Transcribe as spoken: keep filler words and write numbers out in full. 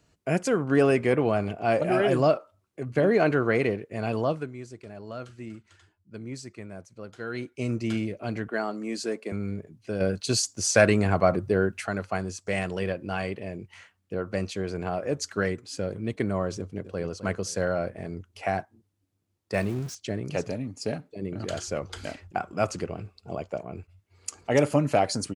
That's a really good one. I I, I Underrated. love very underrated, and I love the music, and I love the the music in that's like very indie underground music, and the just the setting. How about it? They're trying to find this band late at night, and their adventures, and how it's great. So Nick and Nora's Infinite Definitely Playlist, play Michael play. Cera and Kat Dennings, Kat Jennings, Dennings, yeah. Dennings. Yeah. Yeah, so Yeah. yeah, that's a good one. I like that one. I got a fun fact since we